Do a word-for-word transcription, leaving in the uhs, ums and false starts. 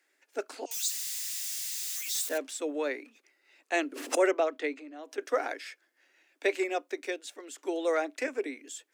the clothes three steps away. And what about taking out the trash? Picking up the kids from school or activities?